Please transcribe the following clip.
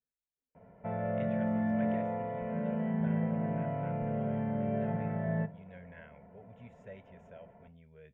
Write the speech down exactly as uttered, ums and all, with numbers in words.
Interesting. So I guess if you look back at that time and knowing what you know now, what would you say to yourself when you were